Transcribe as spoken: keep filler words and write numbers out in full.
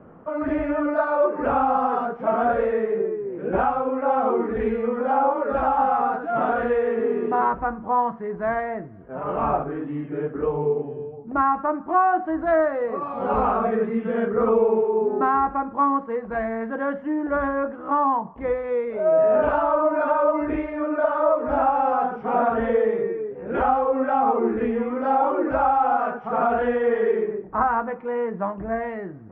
Ma femme française, ma femme française, ma femme française dessus le grand quai. Avec les Anglaises.